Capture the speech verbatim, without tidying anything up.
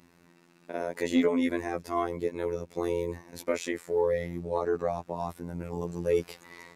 because uh, you don't even have time getting out of the plane, especially for a water drop-off in the middle of the lake.